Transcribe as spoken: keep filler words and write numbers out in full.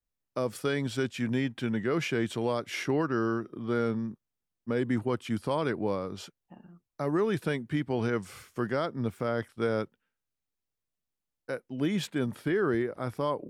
of things that you need to negotiate is a lot shorter than maybe what you thought it was. Yeah. I really think people have forgotten the fact that, at least in theory, I thought